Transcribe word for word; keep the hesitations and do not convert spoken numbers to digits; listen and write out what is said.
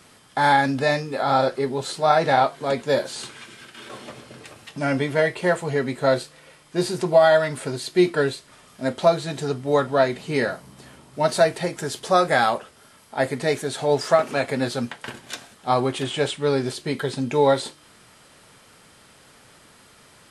and then uh, it will slide out like this. Now be very careful here because this is the wiring for the speakers and it plugs into the board right here. Once I take this plug out, I can take this whole front mechanism, uh, which is just really the speakers and doors,